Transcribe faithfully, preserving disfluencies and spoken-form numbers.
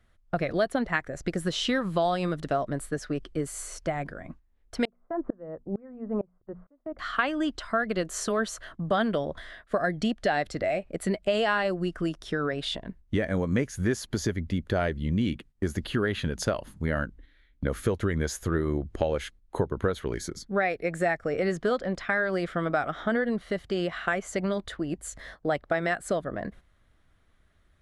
Okay, let's unpack this because the sheer volume of developments this week is staggering. To make sense of it, we're using a specific, highly targeted source bundle for our deep dive today. It's an A I weekly curation. Yeah, and what makes this specific deep dive unique is the curation itself. We aren't, you know, filtering this through polished corporate press releases. Right, exactly. It is built entirely from about one hundred fifty high-signal tweets, liked by Matt Silverman.